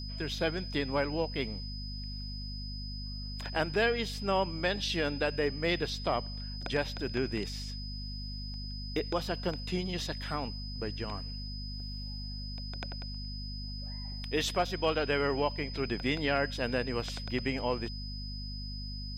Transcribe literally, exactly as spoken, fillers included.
Chapter seventeen while walking. And there is no mention that they made a stop just to do this. It was a continuous account by John. It's possible that they were walking through the vineyards and then he was giving all this